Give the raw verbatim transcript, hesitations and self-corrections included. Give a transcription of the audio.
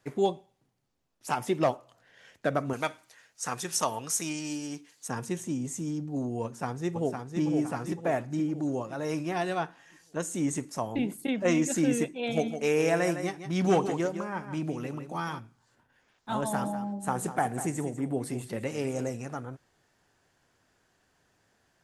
ไอ้พวกสามสิบหรอกแต่แบบเหมือนแบบสามสิบสอง C สามสิบสี่ C บวกสามสิบหก D สามสิบแปด D บวกอะไรอย่างเงี้ยใช่ป่ะแล้วสี่สิบสองไอ้สี่สิบหก A อะไรอย่างเงี้ย B บวกจะเยอะมาก B บวกเล็กมันกว้างเออสามสามสิบแปดถึงสี่สิบหก B บวกสี่สิบเจ็ดได้ A อะไรอย่างเงี้ยตอนนั้น